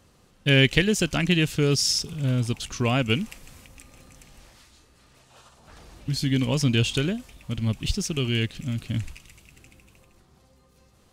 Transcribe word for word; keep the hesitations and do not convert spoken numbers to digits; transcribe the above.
Äh, Kellis, danke dir fürs äh, Subscriben. Grüße gehen raus an der Stelle. Warte mal, hab ich das oder Reak? Okay.